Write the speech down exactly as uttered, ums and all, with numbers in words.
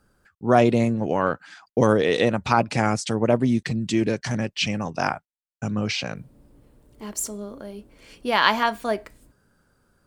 writing or or in a podcast or whatever you can do to kind of channel that emotion. Absolutely. Yeah, I have like